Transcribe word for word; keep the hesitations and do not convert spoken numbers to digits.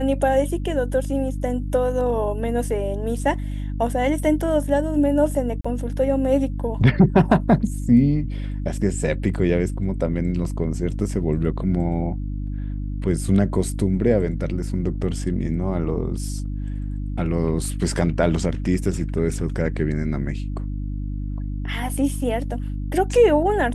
ni para decir que el doctor Simi está en todo menos en misa. O sea, él está en todos lados menos en el consultorio médico. Sí, es que es épico, ya ves como también en los conciertos se volvió como, pues, una costumbre aventarles un doctor Simi, ¿no? A los, a los, pues, canta, a los artistas y todo eso cada que vienen a México. Ah, sí, cierto. Creo que hubo un